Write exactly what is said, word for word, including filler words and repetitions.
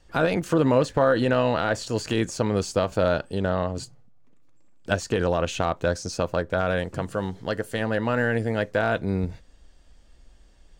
I think for the most part, you know, I still skate some of the stuff that, you know, I was, I skated a lot of shop decks and stuff like that. I didn't come from like a family of money or anything like that. And